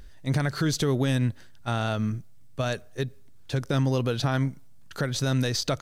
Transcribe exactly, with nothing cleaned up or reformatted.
and kind of cruise to a win. Um, but it took them a little bit of time. Credit to them. They stuck